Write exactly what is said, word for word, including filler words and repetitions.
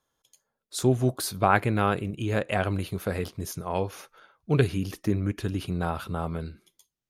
So wuchs Wagener in eher ärmlichen Verhältnissen auf und erhielt den mütterlichen Nachnamen.